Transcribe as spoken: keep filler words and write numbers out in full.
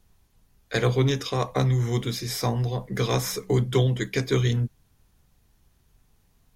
Elle renaîtra à nouveau de ses cendres grâce au don de Catherine.